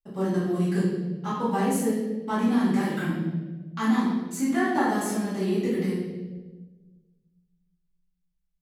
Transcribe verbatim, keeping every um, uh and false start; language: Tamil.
பிறந்த பூரிக்கு அப்போ வயசு பதினாலு தான் இருக்கணும். ஆனா சித்தார்த்தா தாஸ் சொன்னதை ஏத்துக்கிட்டு